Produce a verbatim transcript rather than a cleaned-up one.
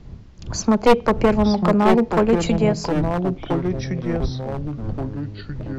Смотреть по Первому каналу Поле чудес. Поле чудес.